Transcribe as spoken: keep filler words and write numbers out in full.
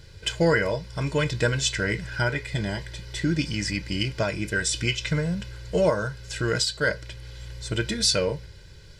tutorial, I'm going to demonstrate how to connect to the E Z B by either a speech command or through a script. So to do so,